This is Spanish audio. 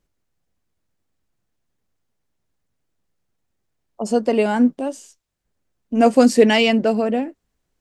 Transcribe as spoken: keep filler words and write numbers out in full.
O sea, te levantas, no funcionáis en dos horas